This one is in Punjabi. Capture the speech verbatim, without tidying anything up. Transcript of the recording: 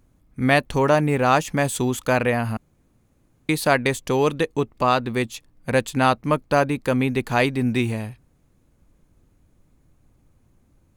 ਮੈਂ ਥੋੜ੍ਹਾ ਨਿਰਾਸ਼ ਮਹਿਸੂਸ ਕਰ ਰਿਹਾ ਹਾਂ ਕਿ ਸਾਡੇ ਸਟੋਰ ਦੇ ਉਤਪਾਦ ਵਿੱਚ ਰਚਨਾਤਮਕਤਾ ਦੀ ਕਮੀ ਦਿਖਾਈ ਦਿੰਦੀ ਹੈ।